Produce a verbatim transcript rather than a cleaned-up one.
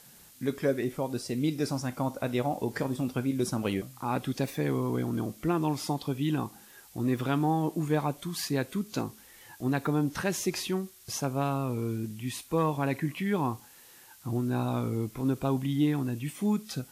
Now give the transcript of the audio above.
Le club est fort de ses mille deux cent cinquante adhérents au cœur du centre-ville de Saint-Brieuc. Ah, tout à fait, ouais, ouais, on est en plein dans le centre-ville. On est vraiment ouvert à tous et à toutes. On a quand même treize sections. Ça va euh, du sport à la culture. On a, euh, pour ne pas oublier, on a du foot,